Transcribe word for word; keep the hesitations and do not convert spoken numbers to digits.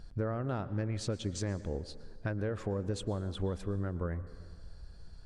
There are not many such examples, and therefore this one is worth remembering.